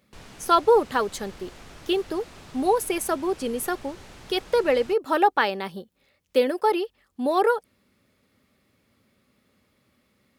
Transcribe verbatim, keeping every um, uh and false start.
ସବୁ ଉଠାଉଛନ୍ତି, କିନ୍ତୁ ମୁଁ ସେ ସବୁ ଜିନିଷକୁ କେତେବେଳେ ବି ଭଲ ପାଏ ନାହିଁ, ତେଣୁକରି ମୋର